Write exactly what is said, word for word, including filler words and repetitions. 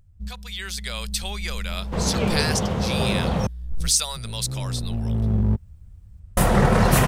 A couple years ago, Toyota surpassed G M for selling the most cars in the world.